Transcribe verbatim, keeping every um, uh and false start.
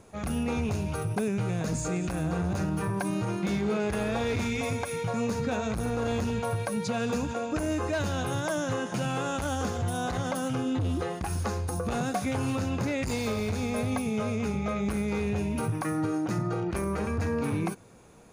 Ini penghasilan diwarai tukaran jaluk pegatan bagian mengkene